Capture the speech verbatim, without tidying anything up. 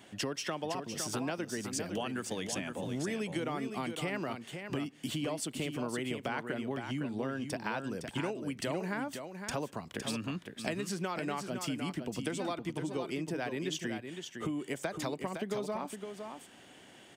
George Stroumboulopoulos is another great example. Wonderful example. Really good on, on camera, but he also came from a radio background where you learn to ad-lib. You know what we don't have? Teleprompters. Mm-hmm. And this is not a knock on T V people, but there's a lot of people who go into that industry who, if that teleprompter goes off,